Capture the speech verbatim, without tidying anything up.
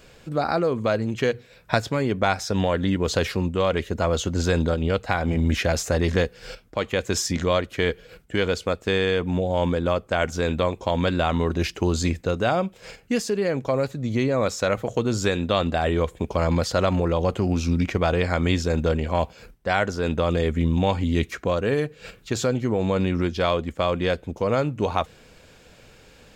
و علاوه بر این که حتما یه بحث مالی واسهشون داره که توسط زندانی‌ها تامین میشه از طریق پاکت سیگار که توی قسمت معاملات در زندان کامل در موردش توضیح دادم. یه سری امکانات دیگه‌ای هم از طرف خود زندان دریافت میکنن، مثلا ملاقات حضوری که برای همه زندانی‌ها در زندان اوین ماهی یک باره، کسانی که به عنوان نیروی جهادی فعالیت میکنن دو هفته